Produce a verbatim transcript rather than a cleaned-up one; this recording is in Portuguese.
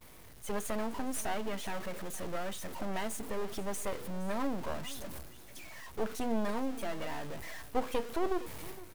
Se você não consegue achar o que é que você gosta, comece pelo que você não gosta. O que não te agrada. Porque tudo